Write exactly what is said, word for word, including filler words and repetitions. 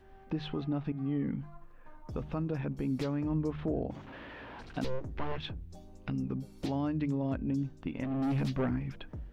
This was nothing new. The thunder had been going on before, and the bright and the blinding lightning the enemy had braved.